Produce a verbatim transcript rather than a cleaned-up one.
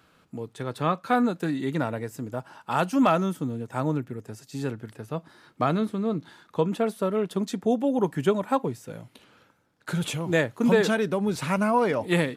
뭐 제가 정확한 어떤 얘기는 안 하겠습니다. 아주 많은 수는요, 당원을 비롯해서 지지자를 비롯해서 많은 수는 검찰 수사를 정치 보복으로 규정을 하고 있어요. 그렇죠. 네, 근데 검찰이 너무 사나워요. 예,